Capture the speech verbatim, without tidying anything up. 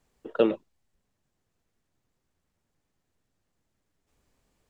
القمة.